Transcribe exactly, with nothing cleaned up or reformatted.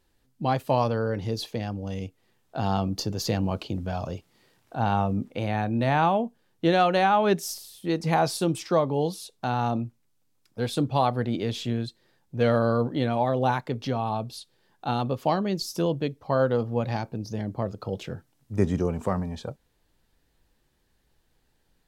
my father and his family um, to the San Joaquin Valley. Um, and now, you know, now it's it has some struggles. Um, there's some poverty issues. There are, you know, our lack of jobs. Uh, but farming is still a big part of what happens there and part of the culture. Did you do any farming yourself?